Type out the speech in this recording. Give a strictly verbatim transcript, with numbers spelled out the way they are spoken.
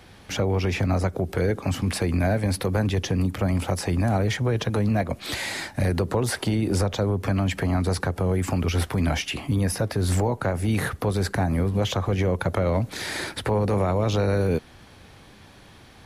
przełoży się na zakupy konsumpcyjne, więc to będzie czynnik proinflacyjny, ale ja się boję czego innego. Do Polski zaczęły płynąć pieniądze z K P O i Funduszy Spójności i niestety zwłoka w ich pozyskaniu, zwłaszcza chodzi o K P O, spowodowała, że